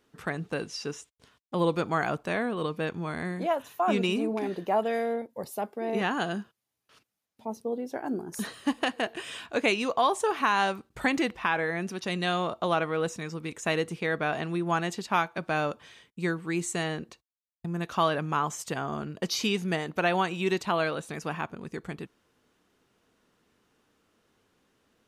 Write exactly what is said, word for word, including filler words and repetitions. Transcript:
print that's just a little bit more out there, a little bit more yeah, it's fun. Unique. Do you wear them together or separate? Yeah. Possibilities are endless. Okay, you also have printed patterns, which I know a lot of our listeners will be excited to hear about. And we wanted to talk about your recent, I'm going to call it a milestone achievement, but I want you to tell our listeners what happened with your printed.